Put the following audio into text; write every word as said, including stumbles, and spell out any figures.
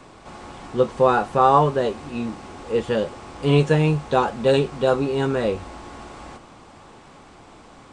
Look for a file that you is a anything dot W M A.